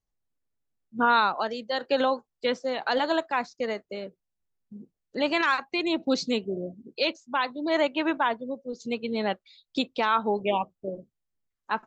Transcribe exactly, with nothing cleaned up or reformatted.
हाँ, और इधर के लोग जैसे अलग अलग कास्ट के रहते हैं, लेकिन आते नहीं पूछने के लिए, एक बाजू में रह के भी बाजू में पूछने के लिए नहीं आते कि क्या हो गया आपको,